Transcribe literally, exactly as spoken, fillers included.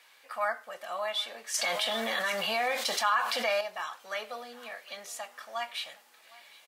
Corp with O S U Extension, and I'm here to talk today about labeling your insect collection.